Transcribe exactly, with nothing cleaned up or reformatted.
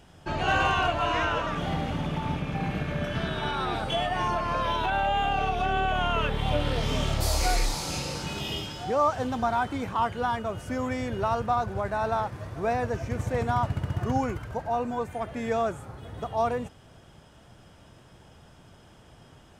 Here in the Marathi heartland of Sewri, Lalbagh, Wadala, where the Shiv Sena ruled for almost forty years, the orange